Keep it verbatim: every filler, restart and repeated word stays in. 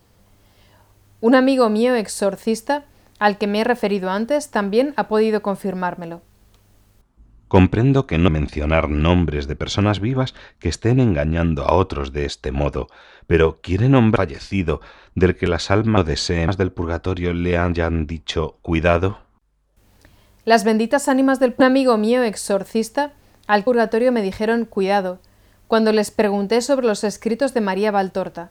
Un amigo mío exorcista, al que me he referido antes, también ha podido confirmármelo. Comprendo que no mencionar nombres de personas vivas que estén engañando a otros de este modo, pero ¿quiere nombrar fallecido del que las almas deseas del purgatorio le hayan dicho cuidado? Las benditas ánimas del amigo mío exorcista al purgatorio me dijeron cuidado, cuando les pregunté sobre los escritos de María Valtorta.